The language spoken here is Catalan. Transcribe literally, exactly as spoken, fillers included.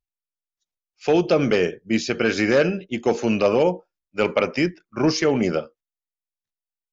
Fou també vicepresident i cofundador del partit Rússia Unida.